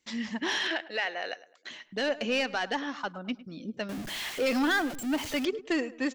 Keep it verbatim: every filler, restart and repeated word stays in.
لا لا لا، ده هي بعدها حضنتني. انت من... يا جماعه محتاجين ت... ت...